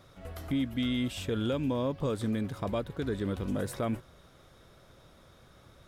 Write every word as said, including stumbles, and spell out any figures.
پی بي شلم په ضمن انتخاباتو کې د جمعیت العلماء اسلام